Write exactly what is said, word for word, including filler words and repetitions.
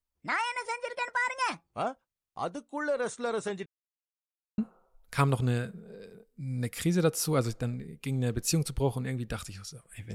நான் என்ன செஞ்சிருக்கேன்னு பாருங்க. அதுக்குள்ள ரெஸ்லரை செஞ்சு kam noch eine, eine Krise dazu, also dann ging eine Beziehung zu Bruch und irgendwie dachte ich so, ey,